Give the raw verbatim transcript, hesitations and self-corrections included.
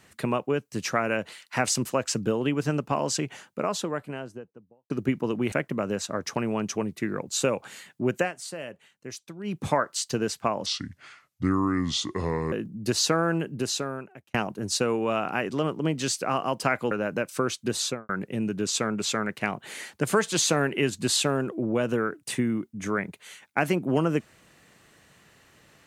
come up with to try to have some flexibility within the policy, but also recognize that the bulk of the people that we affected by this are twenty-one, twenty-two-year-olds. So with that said, there's three parts to this policy. There is uh, discern, discern, account. And so uh, I, let, me, let me just, I'll, I'll tackle that, that first discern in the discern, discern account. The first discern is discern whether to drink. I think one of the